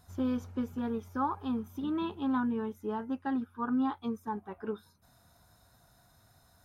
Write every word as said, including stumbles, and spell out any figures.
Se especializó en cine en la Universidad de California en Santa Cruz.